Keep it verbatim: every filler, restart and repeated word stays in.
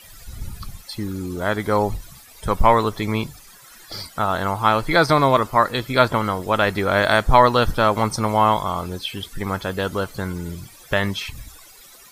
to I had to go to a powerlifting meet uh, in Ohio. If you guys don't know what a power, if you guys don't know what I do, I, I powerlift uh, once in a while. Um, it's just pretty much I deadlift and bench